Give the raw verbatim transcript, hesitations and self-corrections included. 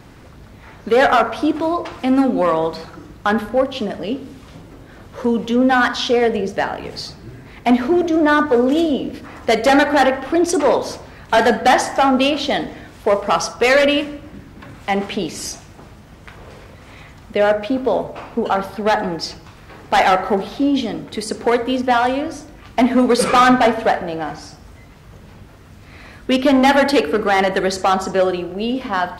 There are people in the world, unfortunately, who do not share these values and who do not believe that democratic principles are the best foundation for prosperity and peace. There are people who are threatened by our cohesion to support these values and who respond by threatening us. We can never take for granted the responsibility we have